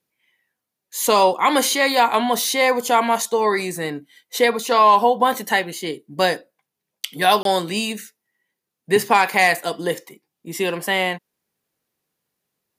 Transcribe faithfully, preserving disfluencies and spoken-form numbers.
So I'm gonna share y'all. I'm gonna share with y'all my stories and share with y'all a whole bunch of type of shit. But y'all gonna leave this podcast uplifted. You see what I'm saying?